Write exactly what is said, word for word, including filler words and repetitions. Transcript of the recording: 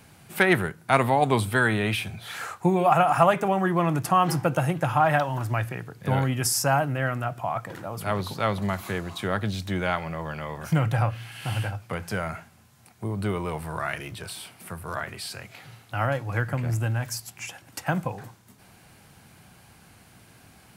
Favorite out of all those variations? Ooh, I, I like the one where you went on the toms, but I think the hi-hat one was my favorite. The yeah. one where you just sat in there on that pocket. That was really that was cool. That was my favorite too. I could just do that one over and over. No doubt, no doubt. But uh, we'll do a little variety just for variety's sake. All right. Well, here comes okay. the next tempo.